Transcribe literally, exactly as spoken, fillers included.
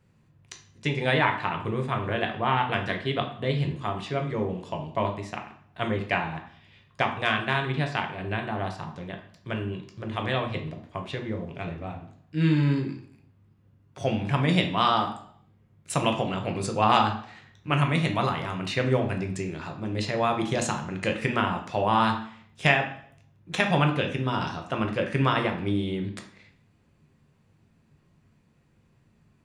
จริงๆแล้วอยากถามคุณผู้ฟังด้วยแหละว่าหลังจากที่แบบได้เห็นความเชื่อมโยงของประวัติศาสตร์อเมริกากับงานด้านวิทยาศาสตร์งานด้านดาราศาสตร์ตรงเนี้ยมันมันทำให้เราเห็นแบบความเชื่อมโยงอะไรบ้างอืมผมทำให้เห็นว่าสำหรับผมนะผมรู้สึกว่ามันทำให้เห็นว่าหลายอย่างมันเชื่อมโยงกันจริงๆอะครับมันไม่ใช่ว่าวิทยาศาสตร์มันเกิดขึ้นมาเพราะว่าแค่แค่เพราะมันเกิดขึ้นมาครับแต่มันเกิดขึ้นมาอย่างมี